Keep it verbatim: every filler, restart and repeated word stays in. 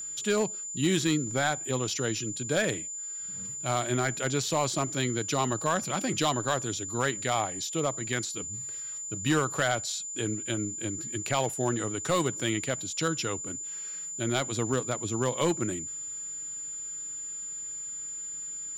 Still using that illustration today. Uh, and I, I just saw something that John MacArthur, I think John MacArthur is a great guy. He stood up against the the bureaucrats in, in, in, in California over the COVID thing and kept his church open. And that was a real that was a real opening.